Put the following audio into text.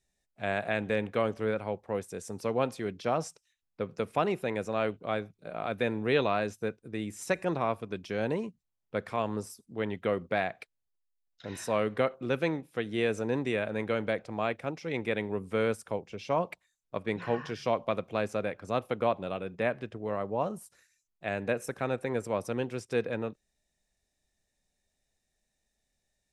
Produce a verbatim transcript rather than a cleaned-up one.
uh, and then going through that whole process. And so once you adjust, the, the funny thing is, and I, I, I then realized that the second half of the journey becomes when you go back. And so go, living for years in India and then going back to my country and getting reverse culture shock of being culture shocked by the place I'd at, because I'd forgotten it. I'd adapted to where I was. And that's the kind of thing as well. So I'm interested in